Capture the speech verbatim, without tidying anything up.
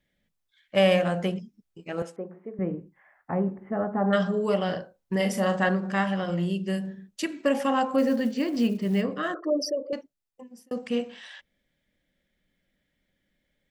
É, ela tem que elas têm que se ver. Aí, se ela tá na rua, ela, né, se ela tá no carro, ela liga, tipo, para falar coisa do dia a dia, entendeu? Ah, tô não sei o quê, tô não sei o quê.